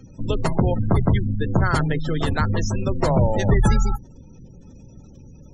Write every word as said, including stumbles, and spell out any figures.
looking for. If you the time, make sure you're not missing the roll. If it's easy.